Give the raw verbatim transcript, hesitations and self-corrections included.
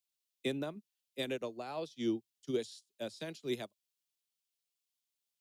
in them, and it allows you to es- essentially have